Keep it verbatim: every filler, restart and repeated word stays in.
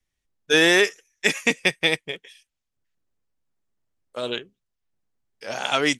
Sí. Vale. Ah,